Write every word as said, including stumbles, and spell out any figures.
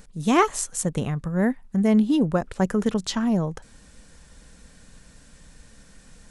"Yes," said the emperor, and then he wept like a little child.